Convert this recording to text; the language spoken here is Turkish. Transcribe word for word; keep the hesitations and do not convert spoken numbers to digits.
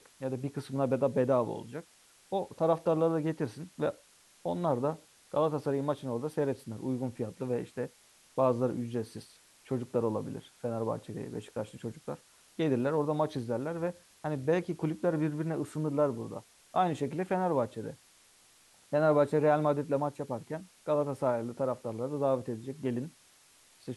ya da bir kısmına bedava, bedava olacak. O taraftarları da getirsin ve onlar da Galatasaray maçını orada seyretsinler. Uygun fiyatlı ve işte bazıları ücretsiz. Çocuklar olabilir. Fenerbahçeli, Beşiktaşlı çocuklar. Gelirler orada maç izlerler ve hani belki kulüpler birbirine ısınırlar burada. Aynı şekilde Fenerbahçe'de. Fenerbahçe Real Madrid'le maç yaparken Galatasaraylı taraftarları da davet edecek. Gelin. İşte